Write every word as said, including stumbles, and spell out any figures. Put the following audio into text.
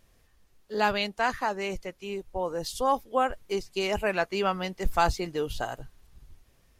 La ventaja de este tipo de software es que es relativamente fácil de usar.